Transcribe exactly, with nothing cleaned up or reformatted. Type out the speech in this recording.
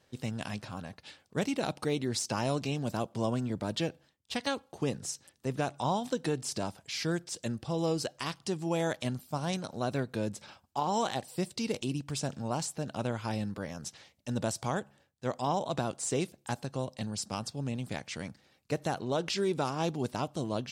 Everything iconic. Ready to upgrade your style game without blowing your budget? Check out Quince. They've got all the good stuff, shirts and polos, activewear, and fine leather goods, all at fifty to eighty percent less than other high-end brands. And the best part? They're all about safe, ethical, and responsible manufacturing. Get that luxury vibe without the luxury